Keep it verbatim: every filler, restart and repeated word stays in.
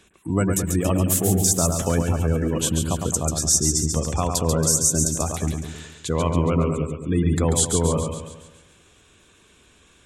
relatively uninformed standpoint, having only watched him a couple of times this season, but Pau Torres, the centre back, and Gerard Moreno, the leading goal scorer,